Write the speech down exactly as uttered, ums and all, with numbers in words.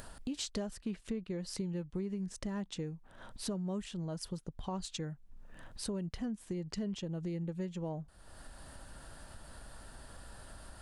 Each dusky figure seemed a breathing statue, so motionless was the posture, so intense the attention of the individual.